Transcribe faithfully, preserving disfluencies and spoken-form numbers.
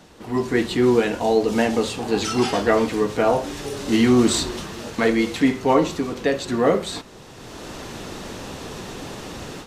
group with you and all the members of this group are going to rappel. You use maybe three points to attach the ropes.